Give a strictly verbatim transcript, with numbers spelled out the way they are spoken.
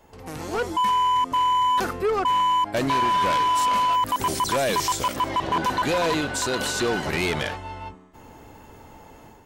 Вот как пёр. Они ругаются, ругаются, ругаются все время.